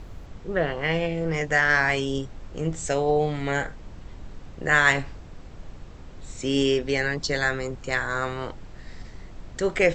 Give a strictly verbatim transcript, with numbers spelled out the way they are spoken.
Bene, dai, insomma, dai, sì, via, non ci lamentiamo. Tu che